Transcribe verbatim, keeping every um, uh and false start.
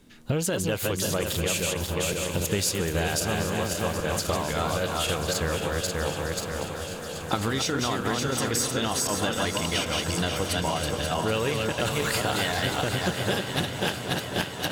There's that Netflix Viking show. That's basically that. That's called God. That show is terrible. It's terrible. It's terrible. I'm pretty sure. No, I'm pretty sure it's like a spin-off of that Viking show because Netflix bought it. Really? Oh God. Yeah.